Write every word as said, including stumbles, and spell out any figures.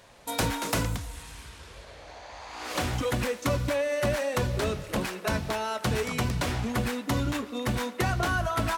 চোখে চোখে প্রথম দেখাতেই দুরু দুরু হুবুকে মারো না